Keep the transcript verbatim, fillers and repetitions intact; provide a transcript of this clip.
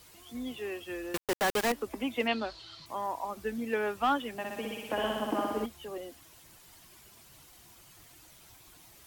si je, je s'adresse au public. J'ai même en, en deux mille vingt, j'ai même fait une expérience insolite sur une